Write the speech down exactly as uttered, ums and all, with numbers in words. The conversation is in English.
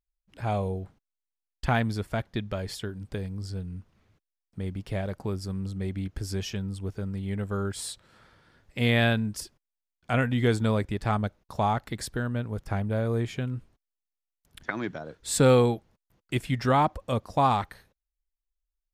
how time is affected by certain things, and maybe cataclysms, maybe positions within the universe. And I don't know, do you guys know like the atomic clock experiment with time dilation? Tell me about it. So if you drop a clock